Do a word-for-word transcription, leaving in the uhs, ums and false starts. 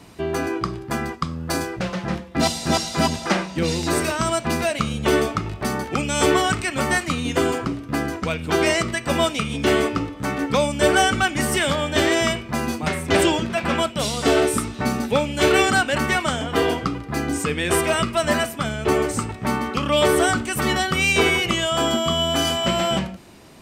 Yo buscaba tu cariño, un amor que no he tenido, cual juguete como niño, con el alma en misiones, mas resulta como todas, fue un error haberte amado, se me escapa de las manos tu rosal que es mi delirio.